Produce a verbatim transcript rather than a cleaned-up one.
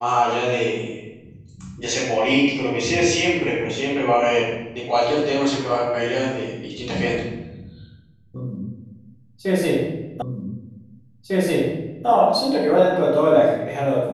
más allá de, de ser político, lo que sea, siempre, pero siempre va a haber, de cualquier tema siempre va a haber peleas de distinta gente. Sí, sí. Sí, sí. No, siento que va dentro de todo la, es algo